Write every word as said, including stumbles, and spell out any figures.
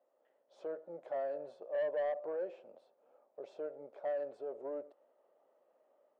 certain kinds of operations or certain kinds of routine.